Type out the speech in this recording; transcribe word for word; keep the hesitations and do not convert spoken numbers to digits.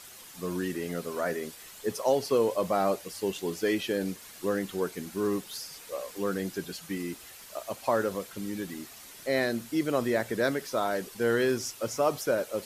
the reading or the writing. It's also about the socialization, learning to work in groups, uh, learning to just be a part of a community. And even on the academic side, there is a subset of